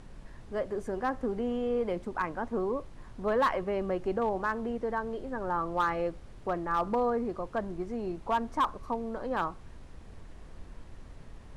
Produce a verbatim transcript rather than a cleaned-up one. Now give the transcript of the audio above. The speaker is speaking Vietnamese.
Dậy tự sướng các thứ đi để chụp ảnh các thứ. Với lại về mấy cái đồ mang đi, tôi đang nghĩ rằng là ngoài quần áo bơi thì có cần cái gì quan trọng không nữa nhở?